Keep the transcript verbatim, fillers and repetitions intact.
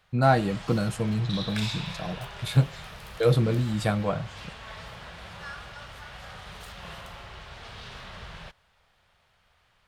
那也不能说明什么东西，你知道吧？就是没有什么利益相关。